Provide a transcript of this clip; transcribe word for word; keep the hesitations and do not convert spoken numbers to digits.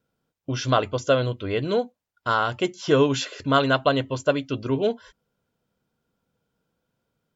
už mali postavenú tú jednu a keď už mali na pláne postaviť tú druhú,